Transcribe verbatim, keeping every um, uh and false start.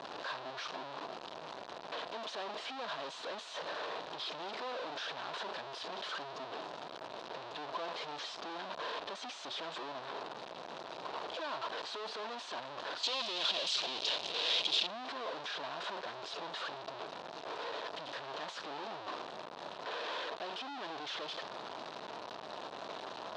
keinen Schwung. Im Psalm vier heißt es, ich liege und schlafe ganz mit Frieden. Denn du, Gott, hilfst mir, dass ich sicher wohne. Ja, so soll es sein, so wäre es gut. Ich liege und schlafe ganz mit Frieden. Wie kann das gelingen? Bei Kindern, die schlecht